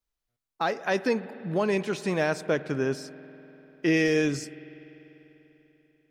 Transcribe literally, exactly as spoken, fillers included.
I, I think one interesting aspect to this is